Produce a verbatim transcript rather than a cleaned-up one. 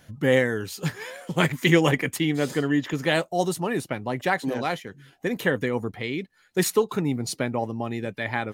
Bears like feel like a team that's going to reach because they got all this money to spend. Like Jacksonville yeah. last year, they didn't care if they overpaid. They still couldn't even spend all the money that they had